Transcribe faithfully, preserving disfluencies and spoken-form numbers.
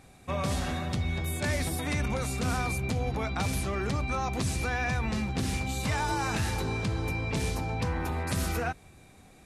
Цей світ без нас був би абсолютно пустим. Я